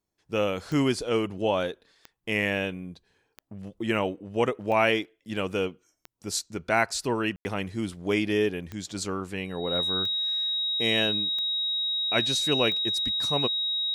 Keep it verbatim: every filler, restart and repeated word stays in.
the who is owed what, and you know what, why, you know the the the backstory behind who's weighted and who's deserving or whatever, and I just feel like it's become a